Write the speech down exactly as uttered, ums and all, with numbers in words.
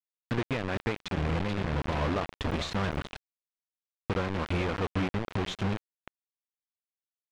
And again I begged him in the name of our luck to be silent. Could I not hear her breathing close to me?